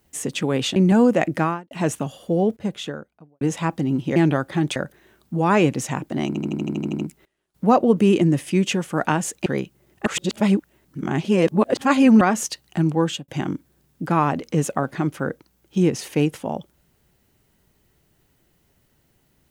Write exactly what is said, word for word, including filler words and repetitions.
situation. I know that God has the whole picture of what is happening here and our country, why it is happening, what will be in the future for us. Trust and worship Him. God is our comfort. He is faithful.